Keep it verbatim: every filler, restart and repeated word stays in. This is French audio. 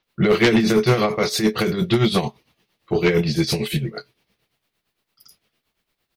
Le réalisateur a passé près de deux ans pour réaliser son film.